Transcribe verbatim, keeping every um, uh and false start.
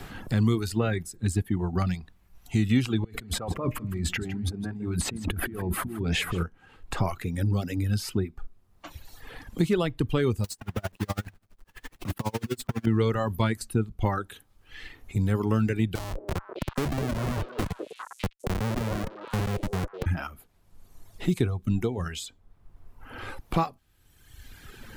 and move his legs as if he were running. He'd usually wake himself up from these dreams, and then he would seem to feel foolish for talking and running in his sleep. Mickey liked to play with us in the backyard. He followed us when we rode our bikes to the park. He never learned any dog. Have. He could open doors. Pop